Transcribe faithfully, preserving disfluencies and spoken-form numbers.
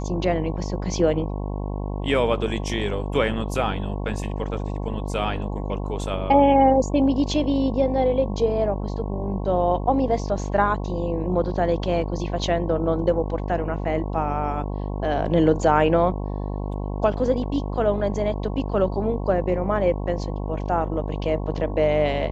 in genere in queste occasioni? Io vado leggero. Tu hai uno zaino? Pensi di portarti tipo uno zaino con qualcosa? Eh, se mi dicevi di andare leggero a questo punto, o mi vesto a strati in modo tale che così facendo non devo portare una felpa eh, nello zaino. Qualcosa di piccolo, un zainetto piccolo, comunque bene o male penso di portarlo perché potrebbe